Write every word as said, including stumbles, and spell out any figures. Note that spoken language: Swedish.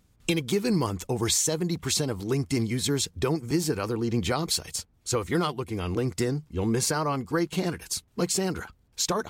In a given month, over seventy percent of LinkedIn users don't visit other leading job sites. So if you're not looking on LinkedIn, you'll miss out on great candidates like Sandra. Start